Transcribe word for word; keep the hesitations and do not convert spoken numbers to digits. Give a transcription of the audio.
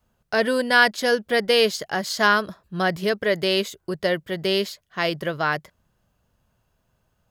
Arunachal Pradesh, Assam, Madhya Pradesh, Uttar Pradesh, Hyderabad.